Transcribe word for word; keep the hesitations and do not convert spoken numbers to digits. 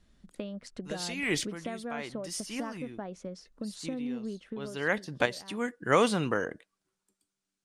thanks to God, the series with produced several by sorts of sacrifices concerning which we was will directed by Stuart Rosenberg.